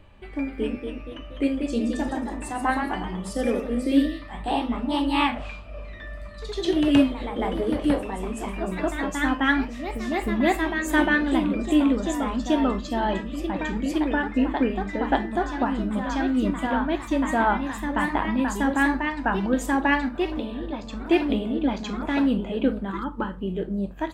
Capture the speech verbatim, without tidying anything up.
Thông tin tin chính trong văn bản sao băng và làm sơ đồ tư duy và các em lắng nghe nha. Trước tiên là giới thiệu và lý giải nguồn gốc của sao băng. Thứ nhất, Thứ nhất sao băng là những tia lửa sáng trên bầu trời và chúng xuyên qua khí quyển với vận tốc quả hình một trăm nghìn ki lô mét trên giờ và tạo nên sao băng và mưa sao băng. Tiếp đến là chúng ta nhìn thấy được nó bởi vì lượng nhiệt phát